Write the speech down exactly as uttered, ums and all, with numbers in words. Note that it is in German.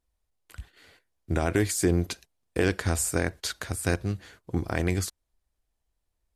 Dadurch sind El-Cassette-Kassetten um einiges